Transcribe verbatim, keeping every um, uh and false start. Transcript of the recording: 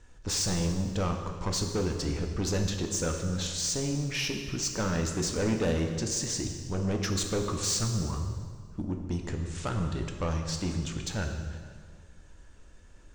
The same dark possibility had presented itself in the same shapeless guise this very day to Cissy when Rachel spoke of someone who would be confounded by Stephen's return.